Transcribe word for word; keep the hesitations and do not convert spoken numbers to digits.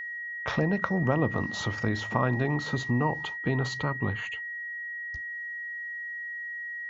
Clinical relevance of these findings has not been established.